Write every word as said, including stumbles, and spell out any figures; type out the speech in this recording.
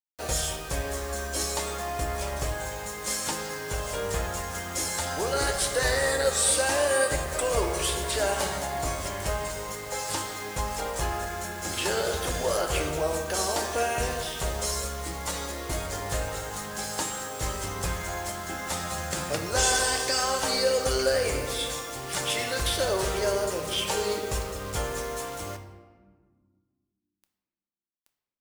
Well, I'd stand aside and close the time just to watch you walk on past. But like all the other ladies, she looks so young and sweet.